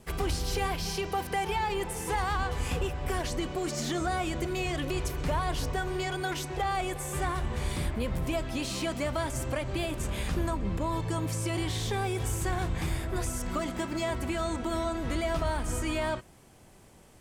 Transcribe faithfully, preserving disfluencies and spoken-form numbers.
Пусть чаще повторяются, и каждый пусть желает мир, ведь в каждом мир нуждается. Мне б век еще для вас пропеть, но Богом все решается. Но сколько б не отвел бы он для вас, я